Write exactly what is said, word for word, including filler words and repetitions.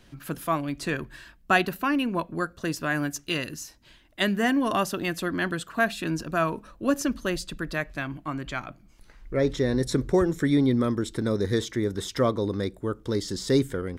for the following two, by defining what workplace violence is, and then we'll also answer members' questions about what's in place to protect them on the job. Right, Jen. It's important for union members to know the history of the struggle to make workplaces safer and